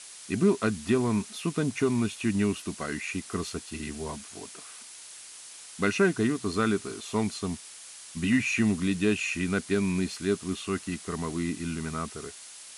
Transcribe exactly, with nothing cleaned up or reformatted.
и был отделан с утонченностью, не уступающей красоте его обводов. Большая каюта, залитая солнцем, бьющим глядящие на пенный след высокие кормовые иллюминаторы,